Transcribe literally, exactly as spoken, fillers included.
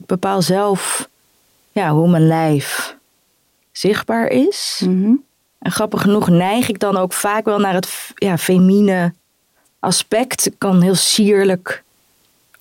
bepaal zelf ja, hoe mijn lijf zichtbaar is. Mm-hmm. En grappig genoeg neig ik dan ook vaak wel naar het ja, feminine aspect. Ik kan heel sierlijk